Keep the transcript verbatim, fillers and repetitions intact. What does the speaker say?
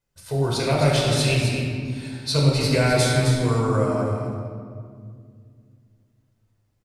force. And I've actually seen some of these guys who were uh,